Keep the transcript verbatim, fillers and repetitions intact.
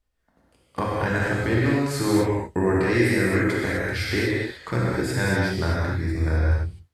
Ob eine Verbindung zu Rhodesian Ridgeback besteht, konnte bisher nicht nachgewiesen werden.